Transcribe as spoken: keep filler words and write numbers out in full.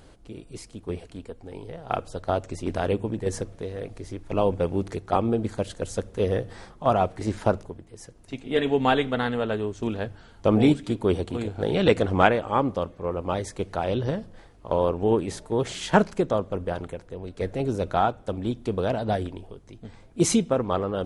कि इसकी कोई हकीकत नहीं है। आप ज़कात किसी इदारे को भी दे सकते हैं, किसी फलाह व बहबूद के काम में भी खर्च कर सकते हैं, और आप किसी फ़र्द को भी दे सकते हैं। ठीक है, यानी वो मालिक बनाने वाला जो उसूल है, तमलीक की कोई हकीकत नहीं है, लेकिन हमारे आम तौर पर उलमा इसके कायल हैं और वो इसको शर्त के तौर पर बयान करते हैं। वो कहते हैं कि ज़कात तमलीक के बगैर अदा ही नहीं होती। इसी पर मौलाना